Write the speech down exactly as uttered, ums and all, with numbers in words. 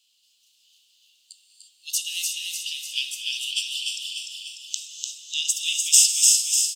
Well, today's